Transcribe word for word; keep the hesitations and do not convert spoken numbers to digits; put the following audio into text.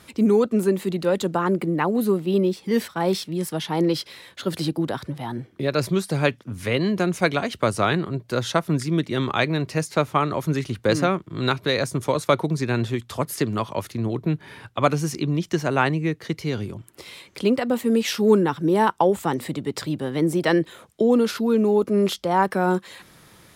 Die Noten sind für die Deutsche Bahn genauso wenig hilfreich, wie es wahrscheinlich schriftliche Gutachten wären. Ja, das müsste halt, wenn, dann vergleichbar sein. Und das schaffen Sie mit Ihrem eigenen Testverfahren offensichtlich besser. Mhm. Nach der ersten Vorauswahl gucken Sie dann natürlich trotzdem noch auf die Noten. Aber das ist eben nicht das alleinige Kriterium. Klingt aber für mich schon nach mehr Aufwand für die Betriebe, wenn sie dann ohne Schulnoten stärker